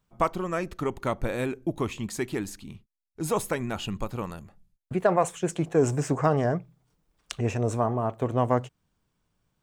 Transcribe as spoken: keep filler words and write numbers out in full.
patronite.pl ukośnik Sekielski. Zostań naszym patronem. Witam Was wszystkich, to jest Wysłuchanie. Ja się nazywam Artur Nowak.